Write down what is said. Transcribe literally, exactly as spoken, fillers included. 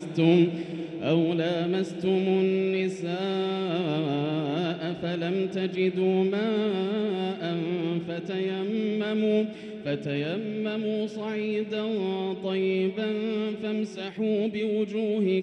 أو لامستم النساء فلم تجدوا ماء فتيمموا, فتيمموا صعيدا طيبا فامسحوا بوجوهكم